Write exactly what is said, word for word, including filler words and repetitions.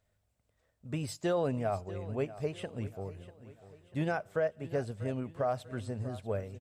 Be still in Yahweh and wait patiently for him. Do not fret because of him who prospers in his way,